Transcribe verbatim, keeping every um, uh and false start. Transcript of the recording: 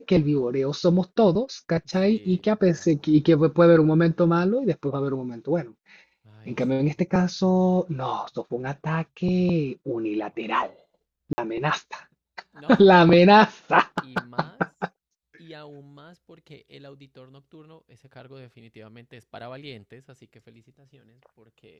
que el vivoreo somos todos, ¿cachai? Y Sí. que, a pesar, y que puede haber un momento malo y después va a haber un momento bueno. En Ay, cambio, en sí. este caso, no, esto fue un ataque unilateral. La amenaza. No, La amenaza. y más, y aún más porque el auditor nocturno, ese cargo definitivamente es para valientes, así que felicitaciones porque